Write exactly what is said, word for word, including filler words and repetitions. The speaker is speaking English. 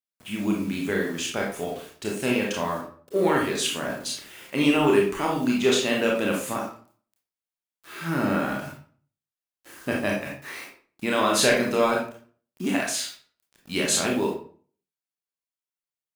you wouldn't be very respectful to Theotar or his friends. And you know, it'd probably just end up in a fight. Huh. You know, on second thought, yes. Yes, I will.